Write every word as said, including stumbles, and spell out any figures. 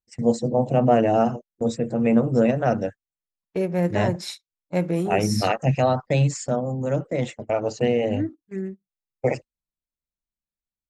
se você não trabalhar, você também não ganha nada, É né? verdade. É bem Aí isso. bate aquela tensão grotesca para você. Uhum.